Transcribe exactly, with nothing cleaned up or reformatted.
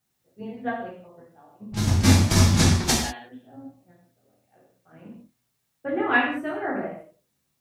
We ended up, like, overselling that show, and so, like, I was fine. But no, I was so nervous.